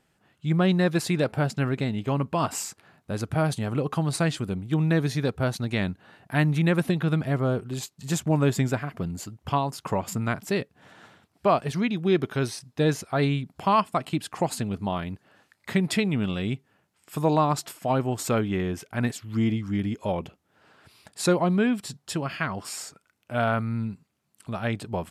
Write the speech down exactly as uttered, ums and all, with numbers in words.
You may never see that person ever again. You go on a bus, there's a person, you have a little conversation with them, you'll never see that person again. And you never think of them ever. Just, just one of those things that happens. Paths cross and that's it. But it's really weird because there's a path that keeps crossing with mine continually for the last five or so years, and it's really, really odd. So I moved to a house um, that I, well,